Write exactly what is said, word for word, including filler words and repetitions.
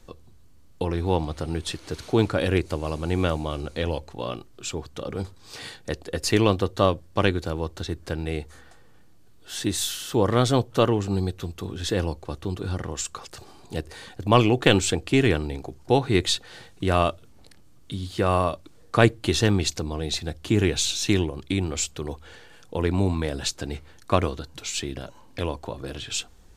oli huomata nyt sitten, että kuinka eri tavalla mä nimenomaan elokuvaan suhtauduin. Et, et silloin tota, parikymmentä vuotta sitten, niin siis suoraan sanottuna Ruusunimi tuntui, siis elokuva tuntui ihan roskalta. Et, et mä olin lukenut sen kirjan niin kuin pohjiksi ja, ja kaikki se, mistä mä olin siinä kirjassa silloin innostunut, oli mun mielestäni kadotettu siinä elokuvaversiossa.